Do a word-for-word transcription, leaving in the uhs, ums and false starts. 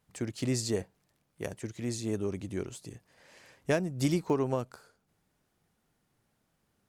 Türkilizce, yani Türkilizceye doğru gidiyoruz diye. Yani dili korumak,